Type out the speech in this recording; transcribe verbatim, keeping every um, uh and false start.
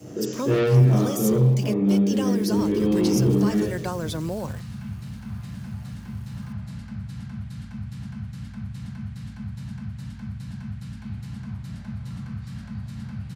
Use promo code LISTEN to get fifty dollars off your purchase of five hundred dollars or more.